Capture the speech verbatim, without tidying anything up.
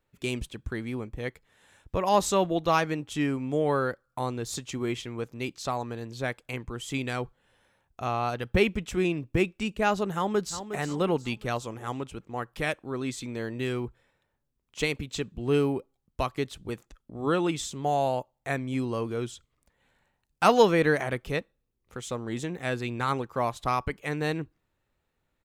games to preview and pick. But also, we'll dive into more on the situation with Nate Solomon and Zach Ambrosino. Uh, a debate between big decals on helmets, helmets and little decals on helmets, with Marquette releasing their new championship blue buckets with really small M U logos. Elevator etiquette, for some reason, as a non-lacrosse topic. And then